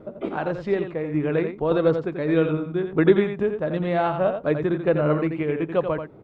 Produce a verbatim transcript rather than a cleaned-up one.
அரசியல் கைதிகளை போதை வஸ்து கைதிகளிலிருந்து விடுவித்து தனிமையாக வைத்திருக்க நடவடிக்கை எடுக்கப்பட்டு